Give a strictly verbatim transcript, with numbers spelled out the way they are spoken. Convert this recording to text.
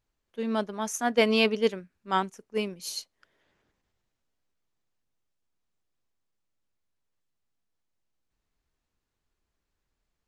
Duymadım. Aslında deneyebilirim. Mantıklıymış.